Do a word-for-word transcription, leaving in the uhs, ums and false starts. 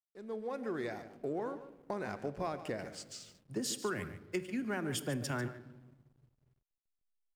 in the Wondery app or on Apple Podcasts. This spring, if you'd rather spend time